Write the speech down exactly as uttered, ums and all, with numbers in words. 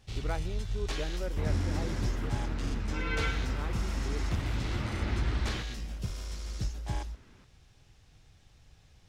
ابراہیم چھُ ڈینور ریاستہائے